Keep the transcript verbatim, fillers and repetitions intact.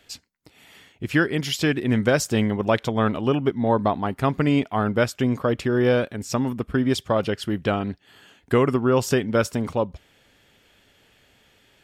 If you're interested in investing and would like to learn a little bit more about my company, our investing criteria, and some of the previous projects we've done, go to the Real Estate Investing Club.